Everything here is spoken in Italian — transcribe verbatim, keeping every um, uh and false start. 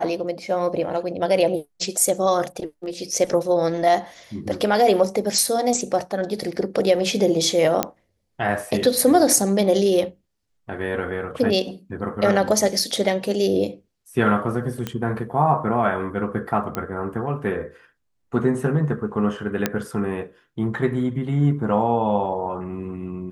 come dicevamo prima, no? Quindi magari amicizie forti, amicizie profonde, Mhm. perché magari molte persone si portano dietro il gruppo di amici del liceo Eh e sì, tutto sì, sommato stanno bene lì. è vero, è vero, cioè, Quindi hai proprio è una cosa che ragione. succede anche lì. Sì, è una cosa che succede anche qua, però è un vero peccato perché tante volte potenzialmente puoi conoscere delle persone incredibili, però mh,